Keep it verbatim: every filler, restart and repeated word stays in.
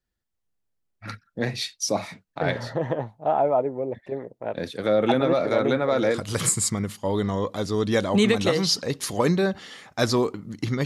ماشي صح، عايش. اه عيب عليك، بقول لك كيمياء. ماشي، غير لنا بقى غير لنا بقى العلم. Hat letztens mal eine Frau, genau. Also die hat auch Nee, gemeint, lass wirklich. uns echt Freunde. Also ich möchte